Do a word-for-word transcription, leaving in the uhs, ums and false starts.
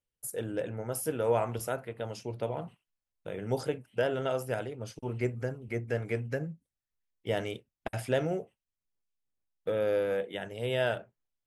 الممثل اللي هو عمرو سعد كده كده مشهور طبعا. طيب المخرج ده اللي انا قصدي عليه مشهور جدا جدا جدا. يعني افلامه آه يعني هي